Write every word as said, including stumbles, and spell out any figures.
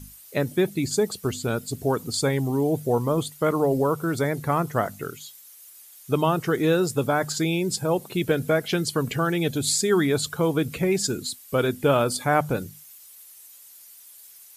and fifty-six percent support the same rule for most federal workers and contractors. The mantra is the vaccines help keep infections from turning into serious COVID cases, but it does happen.